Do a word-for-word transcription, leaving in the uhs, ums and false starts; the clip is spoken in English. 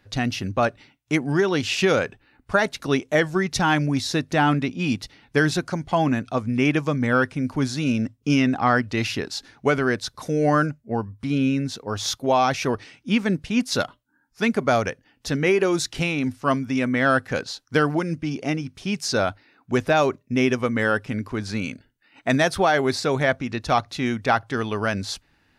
attention, but it really should. Practically every time we sit down to eat, there's a component of Native American cuisine in our dishes, whether it's corn or beans or squash or even pizza. Think about it. Tomatoes came from the Americas. There wouldn't be any pizza without Native American cuisine. And that's why I was so happy to talk to Doctor Lorenz.